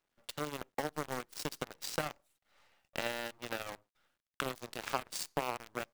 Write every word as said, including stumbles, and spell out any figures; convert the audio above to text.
Reptilian overlord system itself, and, you know, goes into how to spawn rep